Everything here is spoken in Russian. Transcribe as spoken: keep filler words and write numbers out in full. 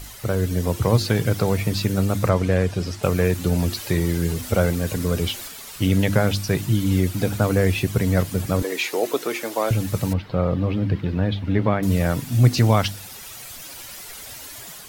Правильные вопросы. Это очень сильно направляет и заставляет думать. Ты правильно это говоришь. И мне кажется, и вдохновляющий пример, вдохновляющий опыт очень важен, потому что нужны такие, знаешь, вливания мотивации.